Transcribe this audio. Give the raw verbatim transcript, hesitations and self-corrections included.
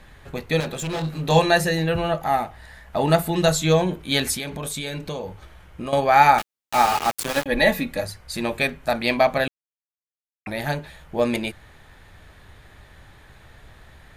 cuestiones. Entonces uno dona ese dinero a, a una fundación y el cien por ciento no va a acciones benéficas, sino que también va para el que manejan o administran.